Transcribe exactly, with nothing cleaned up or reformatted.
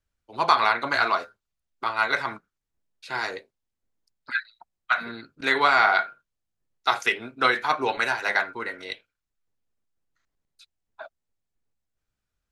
ผมว่าบางร้านก็ไม่อร่อยบางร้านก็ทำใช่มันเรียกว่าตัดสินโดยภาพรวมไม่ได้แล้วกันพูดอย่างนี้